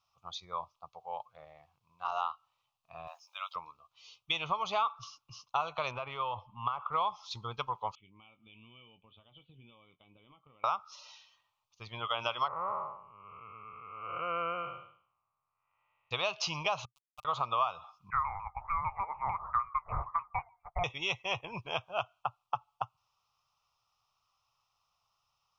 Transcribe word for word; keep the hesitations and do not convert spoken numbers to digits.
pues no ha sido tampoco eh, nada eh, del otro mundo. Bien, nos vamos ya al calendario macro, simplemente por confirmar de nuevo, por si acaso estáis viendo el calendario macro, ¿verdad? Estáis viendo el calendario macro. Se ve al chingazo, Marcos Sandoval. Bien.